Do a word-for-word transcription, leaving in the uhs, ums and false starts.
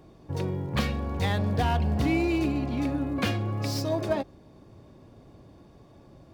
And I need you so bad.